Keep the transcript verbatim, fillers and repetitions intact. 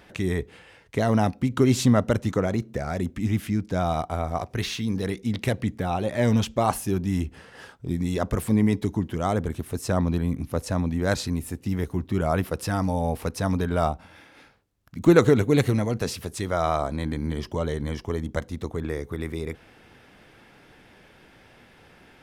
che, che ha una piccolissima particolarità, rifiuta a, a prescindere il capitale, è uno spazio di, di approfondimento culturale, perché facciamo, delle, facciamo diverse iniziative culturali, facciamo, facciamo della... Quello che, quello che una volta si faceva nelle, nelle, scuole, nelle scuole di partito, quelle, quelle vere.